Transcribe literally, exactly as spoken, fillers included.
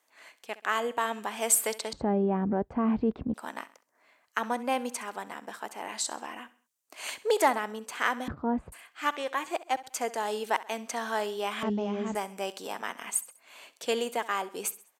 که قلبم و حس چشاییم را تحریک می کند. اما نمی توانم به خاطرش آورم. می دانم این طعم خاص حقیقت ابتدایی و انتهایی همه زندگی من است. کلید قلبی است